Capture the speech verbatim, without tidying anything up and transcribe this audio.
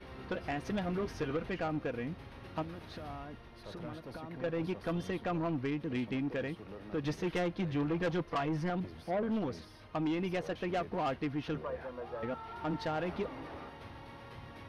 तो ऐसे में हम लोग सिल्वर पे काम कर रहे हैं, हम लोग मतलब काम कर रहे हैं कि कम से कम हम वेट रिटेन करें, तो जिससे क्या है कि ज्वेलरी का जो प्राइस है हम ऑलमोस्ट, हम ये नहीं कह सकते कि आपको आर्टिफिशियल प्राइस में मिल जाएगा, हम चाह रहे हैं कि